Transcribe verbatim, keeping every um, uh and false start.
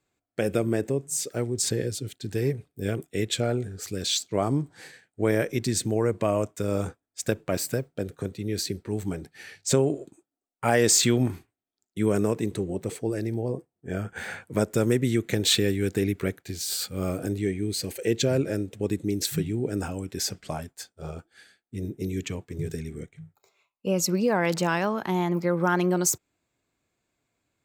better methods, I would say, as of today. Yeah, Agile slash Scrum, where it is more about uh, step by step and continuous improvement. So I assume you are not into waterfall anymore. Yeah, but uh, maybe you can share your daily practice uh, and your use of Agile and what it means for you and how it is applied uh, in, in your job, in your daily work. Yes, we are Agile and we're running on a